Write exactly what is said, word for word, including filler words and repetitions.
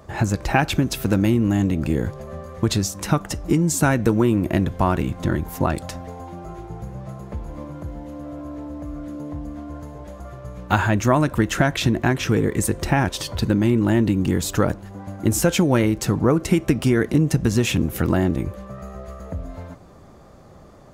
has attachments for the main landing gear, which is tucked inside the wing and body during flight. A hydraulic retraction actuator is attached to the main landing gear strut in such a way to rotate the gear into position for landing.